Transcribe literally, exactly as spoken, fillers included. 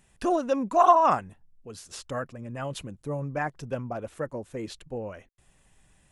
Two of them gone, was the startling announcement thrown back to them by the freckle-faced boy.